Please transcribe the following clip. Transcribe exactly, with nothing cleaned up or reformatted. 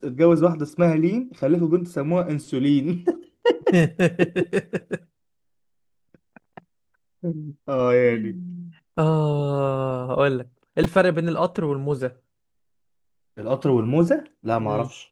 اتجوز واحدة اسمها لين، خلفوا بنت سموها انسولين. اه يعني. اه اقول لك، ايه الفرق بين القطر والموزة؟ القطر والموزة؟ لا، ما امم اعرفش.